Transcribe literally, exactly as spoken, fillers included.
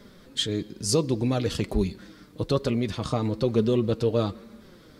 שזו דוגמה לחיקוי. אותו תלמיד חכם, אותו גדול בתורה,